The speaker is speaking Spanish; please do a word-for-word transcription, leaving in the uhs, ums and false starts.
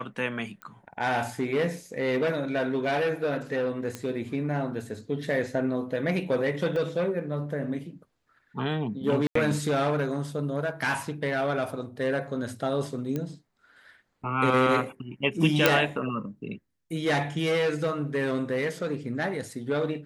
norte de México. Así es. Eh, bueno, los lugares do- de donde se origina, donde se escucha es al norte de México. De hecho, yo soy del norte de México. Mm, Yo vivo en ok. Ciudad Obregón, Sonora, casi pegado a la frontera con Estados Unidos. Ah, Eh, sí, he y, escuchado eso, a- ¿no? Sí. y aquí es donde, donde es originaria. Si yo ahorita